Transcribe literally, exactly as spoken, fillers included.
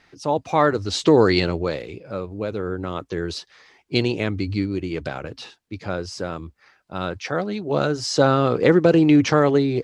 It's all part of the story in a way of whether or not there's any ambiguity about it, because um, uh, Charlie was, uh, everybody knew Charlie